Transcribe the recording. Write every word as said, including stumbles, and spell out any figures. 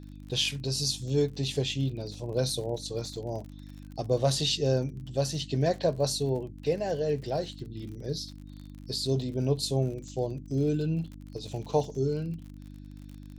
Das, das ist wirklich verschieden, also von Restaurant zu Restaurant. Aber was ich, äh, was ich gemerkt habe, was so generell gleich geblieben ist, ist so die Benutzung von Ölen, also von Kochölen.